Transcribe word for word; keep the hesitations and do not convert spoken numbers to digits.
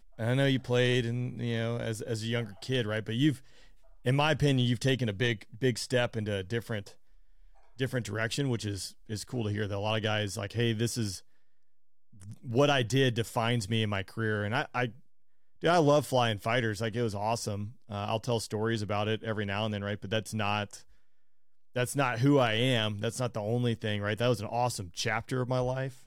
and I know you played and, you know, as, as a younger kid, right? But you've, in my opinion, you've taken a big, big step into a different, different direction, which is, is cool to hear that a lot of guys like, hey, this is what I did defines me in my career. And I, I, dude, I love flying fighters. Like, it was awesome. Uh, I'll tell stories about it every now and then, right? But that's not, that's not who I am. That's not the only thing, right? That was an awesome chapter of my life.